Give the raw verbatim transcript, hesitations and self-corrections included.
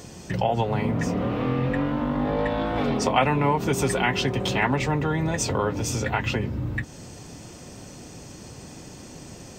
all the lanes. So I don't know if this is actually the cameras rendering this or if this is actually